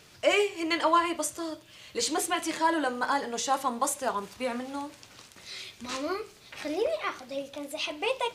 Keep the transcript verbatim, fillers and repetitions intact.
ايه هن اواعي بسطات. ليش ما سمعتي خاله لما قال انه شافها مبسطه وعم تبيع منه؟ ماما خليني اخذ هي الكنزه، حبيتها